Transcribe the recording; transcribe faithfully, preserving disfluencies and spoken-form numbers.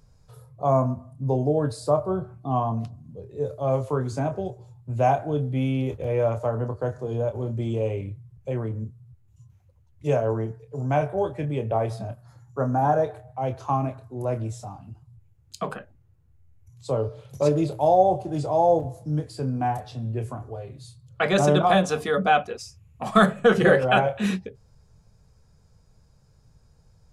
Um, the Lord's Supper, um, uh, for example, that would be a, uh, if I remember correctly, that would be a, a re, yeah, a re, rhematic, or it could be a dicent, rhematic iconic legisign. Okay. So like these all these all mix and match in different ways. I guess now, it depends not, if you're a Baptist or if you're a right.